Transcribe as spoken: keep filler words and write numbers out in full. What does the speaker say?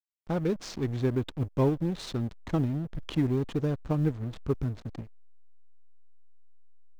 Habits exhibit a boldness and cunning peculiar to their carnivorous propensity.